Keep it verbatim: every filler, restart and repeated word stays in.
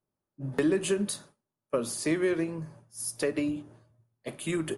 Diligent, persevering, steady, acute